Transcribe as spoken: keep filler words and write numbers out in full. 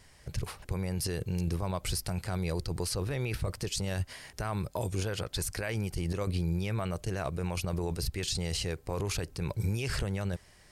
pomiędzy dwoma przystankami autobusowymi. Faktycznie tam obrzeża czy skrajni tej drogi nie ma na tyle, aby można było bezpiecznie się poruszać tym niechronionym